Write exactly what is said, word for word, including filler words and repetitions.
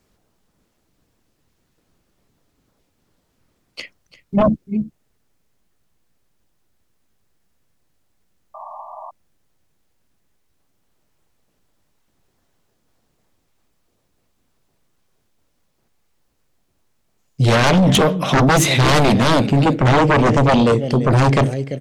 यार जो हॉबीज है नहीं ना, क्योंकि पढ़ाई कर रहे थे पहले, तो पढ़ाई कर